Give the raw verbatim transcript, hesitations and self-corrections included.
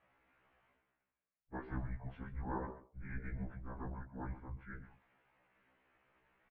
Bazeuden ikusleihoa ni lehenengo finalaurrekoa izan zen.